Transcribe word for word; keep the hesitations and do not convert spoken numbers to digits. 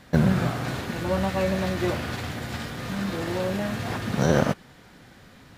Dalawa na kayo naman, Jo. Dalawa na. Ayan.